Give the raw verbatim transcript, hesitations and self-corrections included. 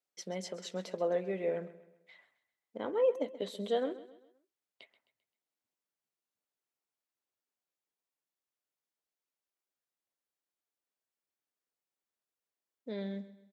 Çizmeye çalışma çabaları görüyorum. Ya, ama iyi de yapıyorsun canım. Hımm.